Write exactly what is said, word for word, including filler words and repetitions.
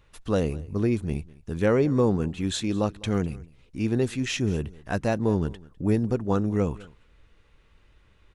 playing. Believe me, the very moment you see luck turning, even if you should, at that moment, win but one groat.